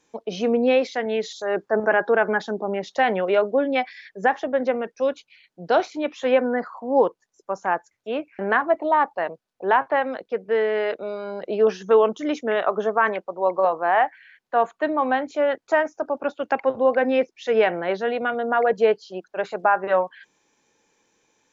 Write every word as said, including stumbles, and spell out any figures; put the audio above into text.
zimniejsze niż temperatura w naszym pomieszczeniu i ogólnie zawsze będziemy czuć dość nieprzyjemny chłód z posadzki, nawet latem. Latem, kiedy już wyłączyliśmy ogrzewanie podłogowe, to w tym momencie często po prostu ta podłoga nie jest przyjemna. Jeżeli mamy małe dzieci, które się bawią